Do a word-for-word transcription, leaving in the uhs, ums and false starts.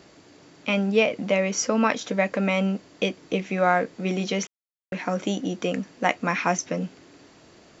and yet there is so much to recommend it if you are religious to healthy eating like my husband